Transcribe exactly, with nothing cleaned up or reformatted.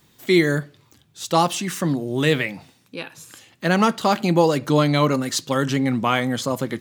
fear stops you from living. Yes. And I'm not talking about like going out and like splurging and buying yourself like a